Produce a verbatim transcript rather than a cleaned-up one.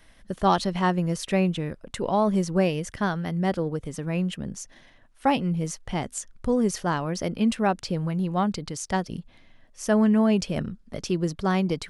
The thought of having a stranger to all his ways come and meddle with his arrangements, frighten his pets, pull his flowers, and interrupt him when he wanted to study, so annoyed him that he was blinded to